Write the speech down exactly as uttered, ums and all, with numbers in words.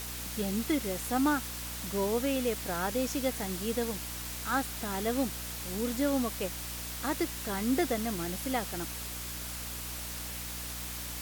എന്ത് രസമാ ഗോവയിലെ പ്രാദേശിക സംഗീതവും ആ സ്ഥലവും ഊർജവുമൊക്കെ. അത് കണ്ട് തന്നെ മനസ്സിലാക്കണം.